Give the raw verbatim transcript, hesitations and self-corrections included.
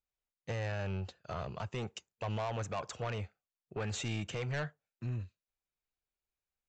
And um, I think my mom was about twenty when she came here. Mm.